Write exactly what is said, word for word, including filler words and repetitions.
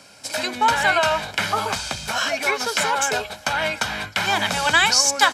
You posalo. Oh, you're so sexy. Yeah, I mean, when I stuff